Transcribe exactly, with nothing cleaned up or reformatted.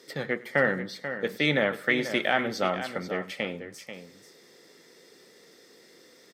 To her terms, Athena frees the Amazons from their chains.